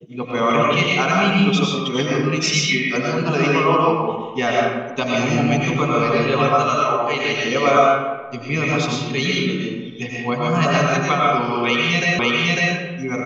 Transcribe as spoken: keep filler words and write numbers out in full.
Y lo peor es que Armin lo sospechó desde un principio, y todo el mundo le dijo loco. Ya, también en un momento cuando él levanta la roca y la lleva, Dios mío, no, es increíble. Después más adelante cuando Reiner y